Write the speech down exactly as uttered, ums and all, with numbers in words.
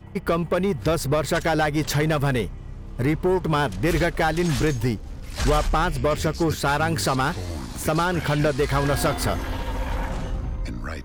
Company दस वर्षका लागि छैन भने रिपोर्टमा दीर्घकालीन वृद्धि वा पाँच वर्षको सारांशमा समान खण्ड देखाउन सक्छ।